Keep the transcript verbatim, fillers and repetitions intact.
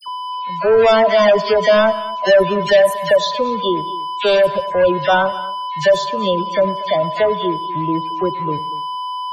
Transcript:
ꯒꯣꯋꯥ ꯔꯥꯖ꯭ꯌꯗ ꯀꯣꯔꯕꯤꯚꯦꯛꯁ ꯚꯦꯛꯁꯤꯟꯒꯤ ꯄꯦꯗ ꯑꯣꯏꯕ ꯚꯦꯛꯁꯤꯅꯦꯁꯟ ꯁꯦꯟꯇꯔꯒꯤ ꯂꯤꯁ꯭ꯠ ꯎꯠꯂꯨ꯫